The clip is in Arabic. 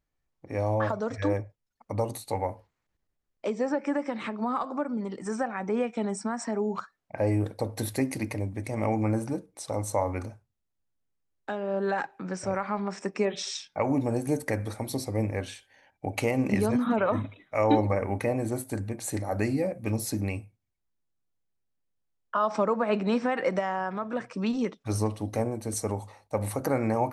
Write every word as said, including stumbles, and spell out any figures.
يا حضرته. يا حضرت طبعا. ازازة كده كان حجمها اكبر من الازازة العادية، كان اسمها صاروخ. ايوه، طب تفتكري كانت بكام اول ما نزلت؟ سؤال صعب ده. أه لا بصراحة ما افتكرش. اول ما نزلت كانت بخمسة وسبعين قرش، وكان يا ازازة نهار ال- ابيض. اه والله، وكان ازازة البيبسي العادية بنص جنيه. اه فربع جنيه فرق، ده مبلغ كبير. بالظبط، وكانت الصاروخ. طب فاكرة ان هو